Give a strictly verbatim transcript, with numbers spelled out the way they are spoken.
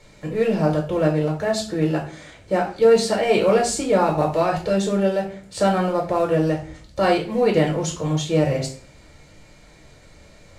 ylhäältä tulevilla käskyillä ja joissa ei ole sijaa vapaaehtoisuudelle, sananvapaudelle tai muiden uskomusjärjestelmille.